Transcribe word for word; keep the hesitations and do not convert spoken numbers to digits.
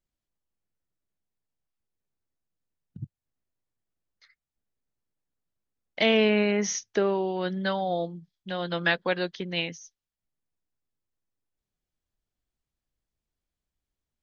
Esto, no, no, no me acuerdo quién es.